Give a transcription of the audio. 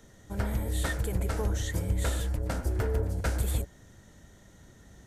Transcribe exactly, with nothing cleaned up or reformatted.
και εντυπώσεις.